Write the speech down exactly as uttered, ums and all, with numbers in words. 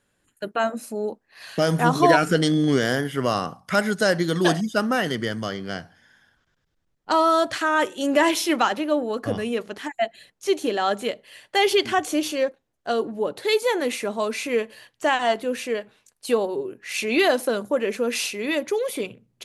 的班夫。班夫国然后家森林公园是吧？它是在这个落基山脉那边吧？应该呃，他应该是吧，这个我可能啊，也不太具体了解，但是他其实，呃，我推荐的时候是在就是九十月份或者说十月中旬